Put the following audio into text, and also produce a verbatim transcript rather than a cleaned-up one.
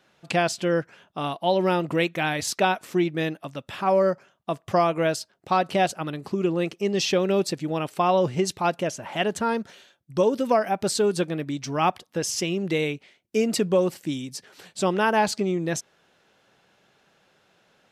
podcaster, uh, all-around great guy, Scott Friedman of the Power of Progress podcast. I'm going to include a link in the show notes if you want to follow his podcast ahead of time. Both of our episodes are going to be dropped the same day into both feeds. So I'm not asking you necessarily